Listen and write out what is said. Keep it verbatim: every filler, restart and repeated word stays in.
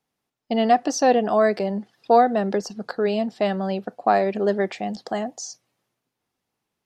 In an episode in Oregon, four members of a Korean family required liver transplants.